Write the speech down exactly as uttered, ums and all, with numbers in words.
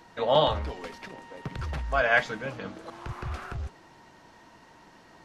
Long. Might have actually been him.